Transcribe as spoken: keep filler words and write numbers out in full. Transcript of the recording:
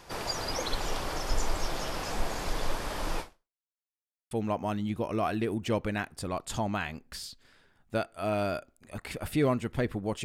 Formula One, and you got a like a little jobbing actor like Tom Hanks that uh, a, a few hundred people watching